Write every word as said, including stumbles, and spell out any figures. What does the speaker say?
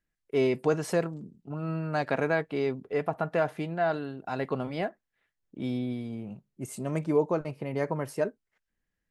Eh, puede ser una carrera que es bastante afín al- a la economía y, y si no me equivoco, a la ingeniería comercial.